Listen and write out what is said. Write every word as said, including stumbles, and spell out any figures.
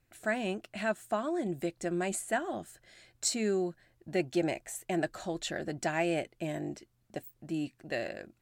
frank, have fallen victim myself to the gimmicks and the culture, the diet and the the the